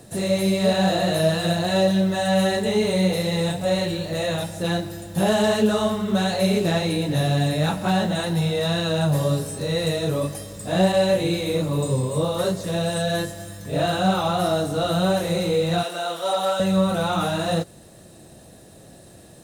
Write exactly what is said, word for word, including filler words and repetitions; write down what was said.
المنيح الإحسان هلم إلينا يا حنان يا هسئر أريه شاس يا عذاري